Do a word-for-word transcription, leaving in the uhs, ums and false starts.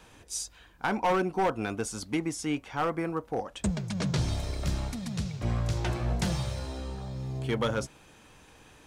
I'm Oren Gordon, and this is B B C Caribbean Report. Cuba has